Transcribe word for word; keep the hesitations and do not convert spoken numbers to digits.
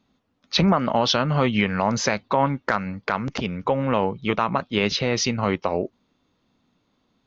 請問我想去元朗石崗近錦田公路要搭乜嘢車先去到